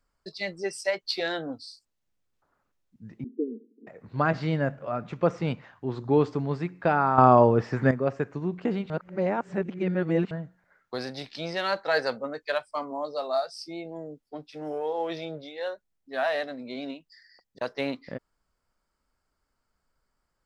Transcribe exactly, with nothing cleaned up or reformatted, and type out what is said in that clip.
eu tinha dezessete anos. Imagina, tipo assim, os gostos musical, esses negócios, é tudo que a gente ameaça de gamer mesmo, né? Coisa de quinze anos atrás, a banda que era famosa lá, se não continuou hoje em dia, já era, ninguém nem... Já tem... É.